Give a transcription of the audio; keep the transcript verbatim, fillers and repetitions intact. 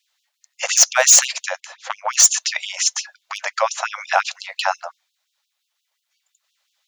It is bisected from west to east by the Gotham Avenue Canal.